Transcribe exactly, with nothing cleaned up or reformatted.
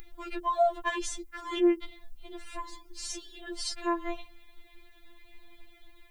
for your ball of ice and cleared in a frozen sea of sky.